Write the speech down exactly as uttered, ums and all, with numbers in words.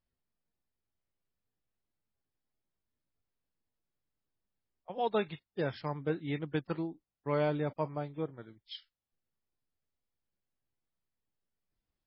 Ama o da gitti ya. Şu an be- yeni Battle Royale yapan ben görmedim hiç.